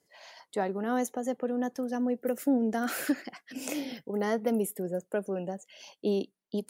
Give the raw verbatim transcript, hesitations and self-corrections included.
Yo alguna vez pasé por una tusa muy profunda, una de mis tusas profundas, y, y